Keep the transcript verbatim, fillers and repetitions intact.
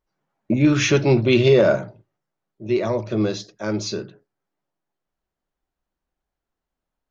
"You shouldn't be here," the alchemist answered.